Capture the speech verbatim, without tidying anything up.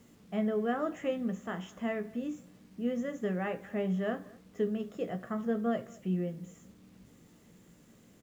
and a well trained massage therapist uses the right pressure to make it a comfortable experience